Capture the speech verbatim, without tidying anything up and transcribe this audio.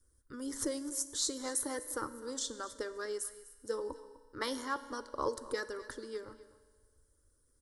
Methinks she has had some vision of their ways, though mayhap not altogether clear.